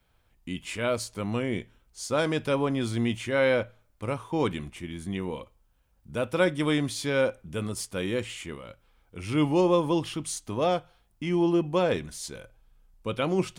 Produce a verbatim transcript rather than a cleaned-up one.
И часто мы, сами того не замечая, проходим через него, дотрагиваемся до настоящего, живого волшебства и улыбаемся, потому что